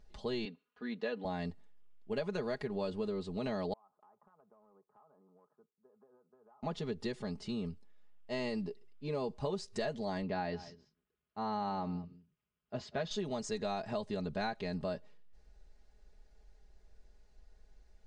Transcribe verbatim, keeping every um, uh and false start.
played pre-deadline, whatever the record was, whether it was a winner or a loss, I kind of don't really count anymore because they're, they're, they're that much of a different team. And, you know, post-deadline, guys, um, especially once they got healthy on the back end, but